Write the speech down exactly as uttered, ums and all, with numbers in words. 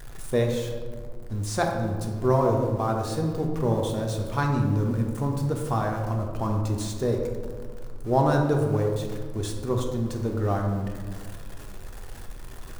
fish and set them to broil by the simple process of hanging them in front of the fire on a pointed stick, one end of which was thrust into the ground.